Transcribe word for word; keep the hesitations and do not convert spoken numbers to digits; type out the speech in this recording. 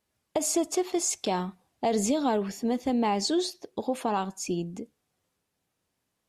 Ass-a d tafaska, rziɣ ɣer weltma tameɛzuzt, ɣufreɣ-tt-id.